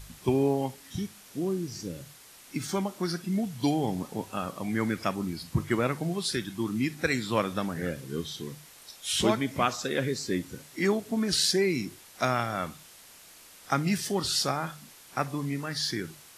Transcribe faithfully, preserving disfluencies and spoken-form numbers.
Tô. Que coisa! E foi uma coisa que mudou o, a, o meu metabolismo, porque eu era como você, de dormir três horas da manhã. É, eu sou. Só pois me passa aí a receita. Eu comecei a, a me forçar a dormir mais cedo.